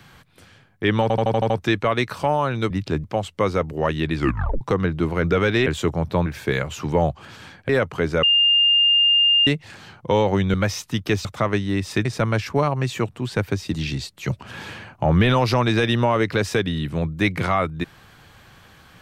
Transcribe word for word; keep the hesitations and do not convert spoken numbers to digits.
Aimantée par l'écran, elle ne pense pas à broyer les œufs comme elle devrait d'avaler. Elle se contente de le faire souvent et après avoir. Or, une mastication travaillée, c'est sa mâchoire, mais surtout sa facile digestion. En mélangeant les aliments avec la salive, on dégrade